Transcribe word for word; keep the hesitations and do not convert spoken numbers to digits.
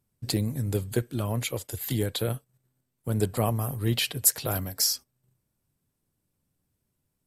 sitting in the V I P lounge of the theatre when the drama reached its climax.